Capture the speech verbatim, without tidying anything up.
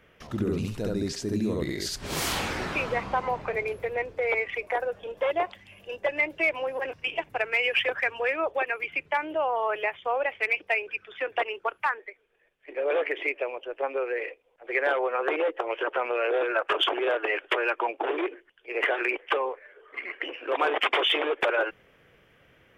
Cronista de Exteriores. Sí, ya estamos con el intendente Ricardo Quintela. Intendente, muy buenos días para Medio Rioja en Fuego. Bueno, visitando las obras en esta institución tan importante. Sí, la verdad que sí, estamos tratando de, antes que nada, buenos días, estamos tratando de ver la posibilidad de poderla concluir y dejar listo lo más listo posible para el